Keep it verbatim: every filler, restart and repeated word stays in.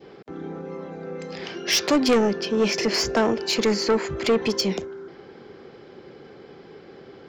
Что делать, если встал через зов Припяти?